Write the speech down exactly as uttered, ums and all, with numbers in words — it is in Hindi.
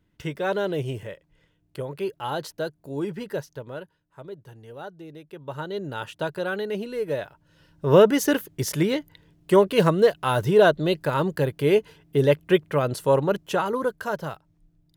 ठिकाना नहीं है, क्योंकि आज तक कोई भी कस्टमर हमें धन्यवाद देने के बहाने नाश्ता कराने नहीं ले गया, वह भी सिर्फ इसलिए क्योंकि हमने आधी रात में काम करके इलेक्ट्रिक ट्रांसफ़ॉर्मर चालू रखा था।